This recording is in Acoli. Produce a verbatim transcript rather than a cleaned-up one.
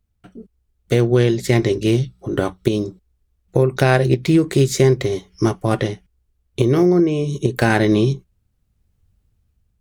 pe wel centegi odok piny. Pol kare gitiyo ki cente mapote. Inongo ni i kare ni